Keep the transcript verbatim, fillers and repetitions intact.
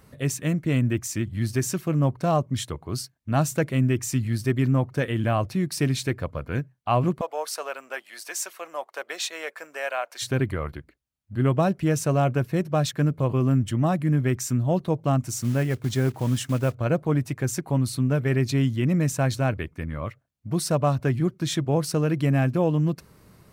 S and P endeksi yüzde sıfır nokta altmış dokuz, Nasdaq endeksi yüzde bir nokta elli altı yükselişte kapadı, Avrupa borsalarında yüzde sıfır nokta beşe yakın değer artışları gördük. Global piyasalarda Fed Başkanı Powell'ın Cuma günü Jackson Hole toplantısında yapacağı konuşmada para politikası konusunda vereceği yeni mesajlar bekleniyor. Bu sabah da yurt dışı borsaları genelde olumlu